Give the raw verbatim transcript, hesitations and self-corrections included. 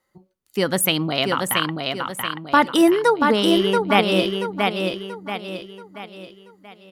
feel the same way feel about the that. same way feel about the that. Same way but in the way, that it that it that it that it that it that it